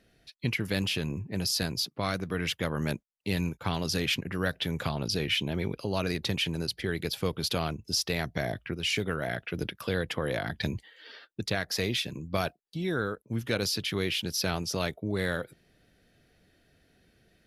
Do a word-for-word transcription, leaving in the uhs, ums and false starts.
intervention, in a sense, by the British government in colonization, or direct in colonization. I mean, a lot of the attention in this period gets focused on the Stamp Act or the Sugar Act or the Declaratory Act and the taxation. But here we've got a situation, it sounds like, where